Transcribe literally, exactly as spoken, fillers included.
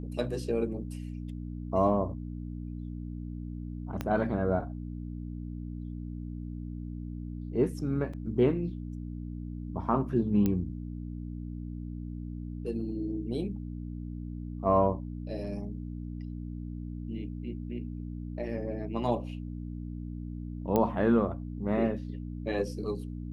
بتحب الشاورما انت؟ اه. هسألك انا بقى. اسم بنت بحرف الميم. الميم. اه. آه. آه. منار. اوه حلوة، ماشي. ماشي.